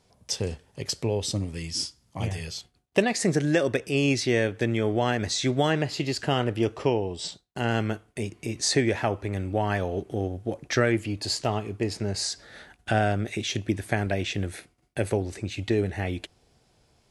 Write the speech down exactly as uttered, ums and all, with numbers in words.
to explore some of these ideas. Yeah. The next thing's a little bit easier than your why message. Your why message is kind of your cause. Um, it, it's who you're helping and why, or, or what drove you to start your business. Um, it should be the foundation of, of all the things you do and how you...